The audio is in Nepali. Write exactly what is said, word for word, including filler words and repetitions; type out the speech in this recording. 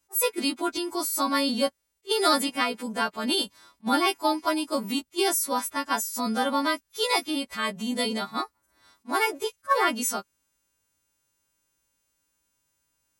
चेक रिपोर्टिङको समय यति नजिक आइपुग्दा पनि मलाई कम्पनीको वित्तीय स्वास्थ्यका सन्दर्भमा किन केही थाहा दिँदैन ह? मलाई दिक्क लागिसक्यो।